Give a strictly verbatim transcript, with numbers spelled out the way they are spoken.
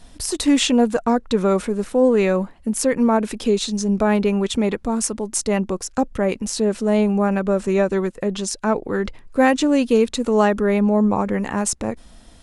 Substitution of the octavo for the folio, and certain modifications in binding which made it possible to stand books upright instead of laying one above the other with edges outward, gradually gave to the library a more modern aspect.